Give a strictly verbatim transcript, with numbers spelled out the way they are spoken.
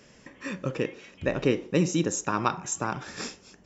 okay then okay then you see the stomach star